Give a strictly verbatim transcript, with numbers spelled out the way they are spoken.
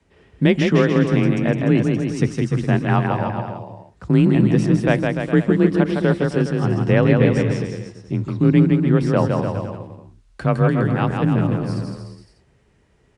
Make sure it contains at least sixty percent alcohol. Clean and disinfect frequently touched surfaces on a daily basis, including your cell phone. Cover your mouth and nose.